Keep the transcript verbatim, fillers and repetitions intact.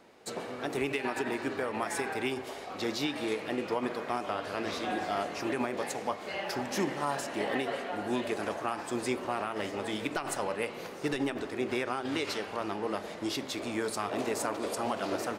Anthony de ngazu legu pe ma se teri jeji ge ani drum to ta ta thana shi shungde mai ba chokwa chuchu has ge ani google ge ta khran chunji khara la ngazu yi tang chaware ye da nyam to teri de ran le che khran nang lo la niship chi gi yo sa ande sar ku changma dam la sar